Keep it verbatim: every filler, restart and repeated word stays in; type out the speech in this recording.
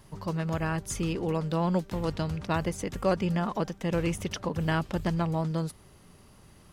U komemoraciji u Londonu povodom dvadeset godina od terorističkog napada na londonsku